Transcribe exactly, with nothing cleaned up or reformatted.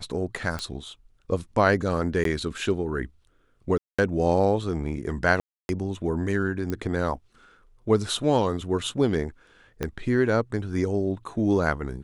old castles of bygone days of chivalry, where the red walls and the embattled gables were mirrored in the canal, where the swans were swimming and peered up into the old cool avenue.